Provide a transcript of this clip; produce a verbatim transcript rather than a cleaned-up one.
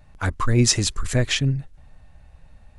I praise His perfection.